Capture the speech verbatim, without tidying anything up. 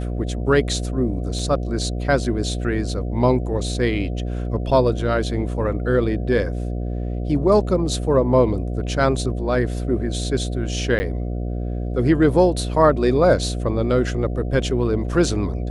which breaks through the subtlest casuistries of monk or sage apologizing for an early death. He welcomes for a moment the chance of life through his sister's shame, though he revolts hardly less from the notion of perpetual imprisonment.